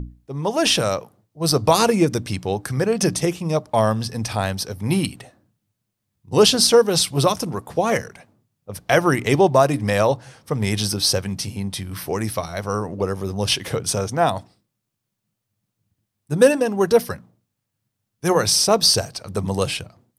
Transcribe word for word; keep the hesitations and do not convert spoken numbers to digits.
The militia was a body of the people committed to taking up arms in times of need. Militia service was often required of every able-bodied male from the ages of seventeen to forty-five, or whatever the militia code says now. The Minutemen were different. They were a subset of the militia,